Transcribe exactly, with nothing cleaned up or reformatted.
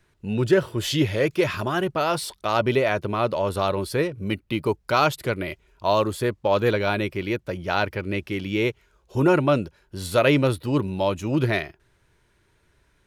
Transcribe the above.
مجھے خوشی ہے کہ ہمارے پاس قابل اعتماد اوزاروں سے مٹی کو کاشت کرنے اور اسے پودے لگانے کے لیے تیار کرنے کے لیے ہنر مند زرعی مزدور موجود ہیں۔